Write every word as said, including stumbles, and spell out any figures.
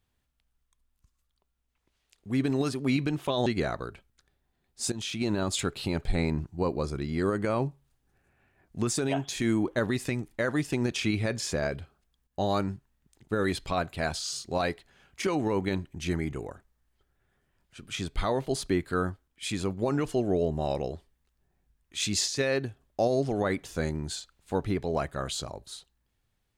We've been listening, we've been following Gabbard since she announced her campaign. What was it, a year ago? Listening yeah. to everything, everything that she had said on various podcasts like Joe Rogan, Jimmy Dore. She's a powerful speaker. She's a wonderful role model. She said all the right things for people like ourselves.